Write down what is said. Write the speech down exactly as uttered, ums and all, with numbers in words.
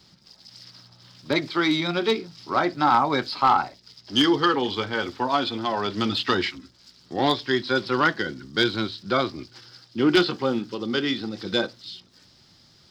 Big three unity, right now it's high. New hurdles ahead for Eisenhower administration. Wall Street sets a record. Business doesn't. New discipline for the middies and the cadets.